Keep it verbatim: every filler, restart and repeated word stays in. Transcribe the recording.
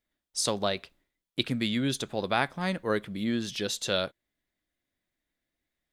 So like it can be used to pull the back line, or it can be used just to